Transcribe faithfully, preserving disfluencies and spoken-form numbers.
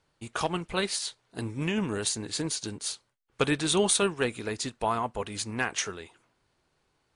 commonplace and numerous in its incidence, but it is also regulated by our bodies naturally.